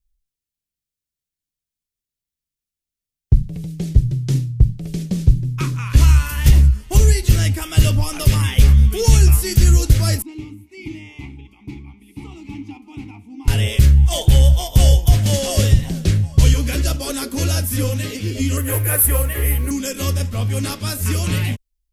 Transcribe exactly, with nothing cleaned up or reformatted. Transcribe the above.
In ogni occasione, in un errore è proprio una passione.